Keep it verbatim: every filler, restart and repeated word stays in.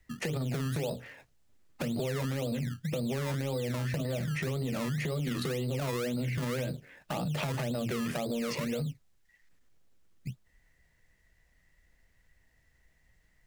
这份工作本国又没有本国又没有人能胜任，只有你能，只有你作为一个外国人能胜任啊，他才能给你发工作签证。